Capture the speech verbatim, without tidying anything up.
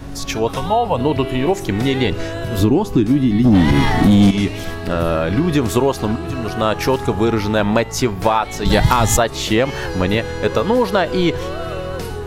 с чего-то нового, но до тренировки мне лень. Взрослые люди ленивые, и э, людям, взрослым людям нужна четко выраженная мотивация. А зачем мне это нужно? И